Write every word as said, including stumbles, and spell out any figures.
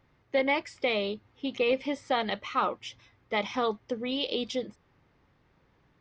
The next day, he gave his son a pouch that held three ancient